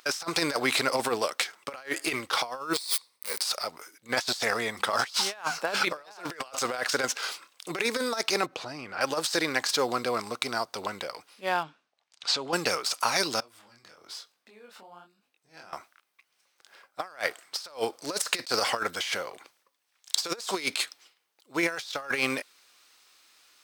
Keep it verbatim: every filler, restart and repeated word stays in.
as something that we can overlook. But I, in cars, it's uh, necessary in cars. Yeah, that'd be or else there'd be lots of accidents. But even like in a plane, I love sitting next to a window and looking out the window. Yeah. So windows, I love windows. Beautiful one. Yeah. All right, so let's get to the heart of the show. So this week, we are starting